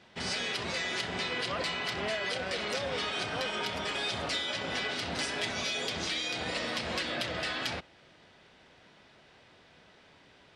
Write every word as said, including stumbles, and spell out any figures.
What? Yeah,